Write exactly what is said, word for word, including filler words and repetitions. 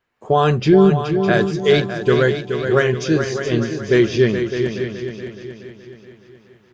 Quanzhou has eight direct branches in Beijing.